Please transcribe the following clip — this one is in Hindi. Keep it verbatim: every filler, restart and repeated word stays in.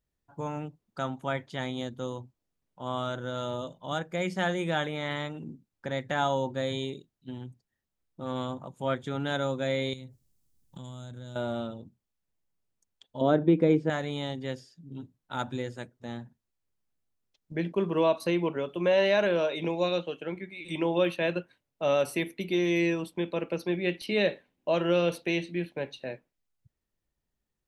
आपको कंफर्ट चाहिए तो। और अ, और कई सारी गाड़ियां हैं, क्रेटा हो गई, फॉर्चूनर हो गई, और अ, और भी कई सारी हैं जैसे आप ले सकते हैं। बिल्कुल ब्रो, आप सही बोल रहे हो। तो मैं यार इनोवा का सोच रहा हूँ, क्योंकि इनोवा शायद सेफ्टी के उसमें पर्पस में भी अच्छी है, और स्पेस भी उसमें अच्छा है।